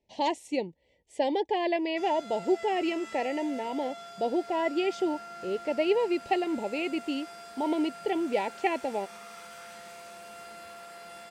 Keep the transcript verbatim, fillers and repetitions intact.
हास्यम्। समकालमेव बहुकार्यं करणं नाम बहुकार्येषु एकदैव विफलं भवेदिति मम मित्रं व्याख्यातवान्।